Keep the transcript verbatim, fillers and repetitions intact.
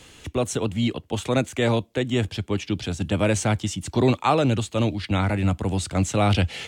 Plat se odvíjí od poslaneckého, teď je v přepočtu přes devadesát tisíc korun, ale nedostanou už náhrady na provoz kanceláře.